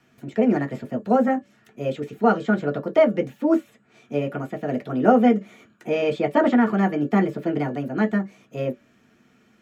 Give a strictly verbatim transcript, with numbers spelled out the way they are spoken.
שקלים יוענק לסופר פרוזה, שהוא ספרו הראשון של אותו כותב בדפוס, כלומר ספר אלקטרוני לא עובד, שיצא בשנה האחרונה וניתן לסופרים בני ארבעים ומטה.